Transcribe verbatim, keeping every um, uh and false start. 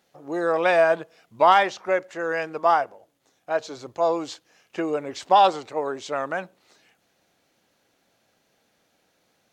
We're led by Scripture in the Bible. That's as opposed to an expository sermon.